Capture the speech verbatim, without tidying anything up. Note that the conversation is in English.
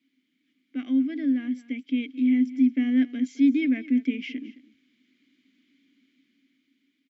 But over the last decade, it has developed a seedy reputation.